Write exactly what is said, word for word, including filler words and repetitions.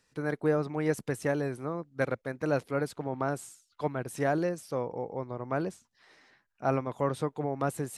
tener cuidados muy especiales, ¿no? De repente las flores como más comerciales o, o- o normales, a lo mejor son como más